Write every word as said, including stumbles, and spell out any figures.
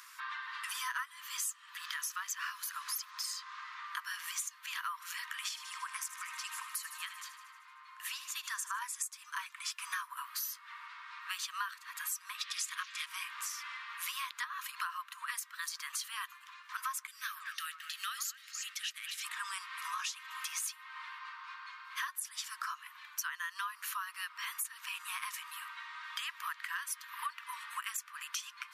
Wir alle wissen, wie das Weiße Haus aussieht. Aber wissen wir auch wirklich, wie U S-Politik funktioniert? Wie sieht das Wahlsystem eigentlich genau aus? Welche Macht hat das mächtigste Amt der Welt? Wer darf überhaupt U S-Präsident werden? Und was genau bedeuten die neuesten politischen Entwicklungen in Washington D C? Herzlich willkommen zu einer neuen Folge Pennsylvania Avenue, dem Podcast rund um U S-Politik